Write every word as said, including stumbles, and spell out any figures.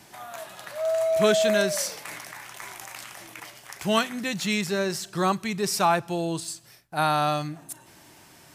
pushing us, pointing to Jesus, grumpy disciples. Um,